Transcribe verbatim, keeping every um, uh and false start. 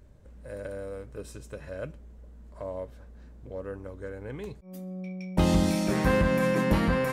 Uh, this is the head of Water No Good Enemy.